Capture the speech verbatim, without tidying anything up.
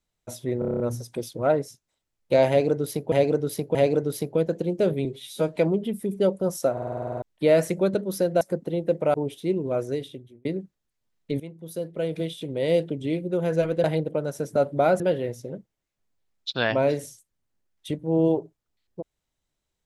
finanças pessoais, que é a regra do cinco, regra do cinco, regra do cinquenta, trinta, vinte. Só que é muito difícil de alcançar, que é cinquenta por cento da trinta para o estilo, lazer, estilo de vida, e vinte por cento para investimento, dívida, ou reserva da renda para necessidade básica e emergência, né? Certo. Mas, tipo,